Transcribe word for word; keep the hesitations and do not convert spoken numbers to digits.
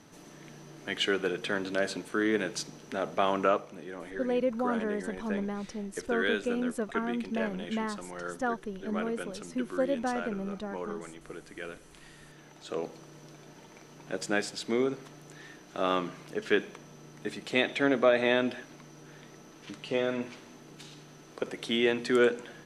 Make sure that it turns nice and free and it's not bound up and that you don't hear Belated wanderers upon the mountains spoke of gangs of armed men, masked, stealthy, there, there and noiseless, who flitted by them in the, the darkness. When you put it together. So that's nice and smooth. Um, if it, if you can't turn it by hand, you can put the key into it